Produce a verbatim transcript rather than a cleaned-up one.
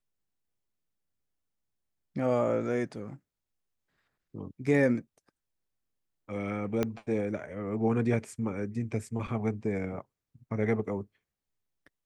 اه لقيته. آه. جامد. آه، بجد لا، جوانا دي هتسمع، دي انت تسمعها بجد، آه، هتعجبك قوي.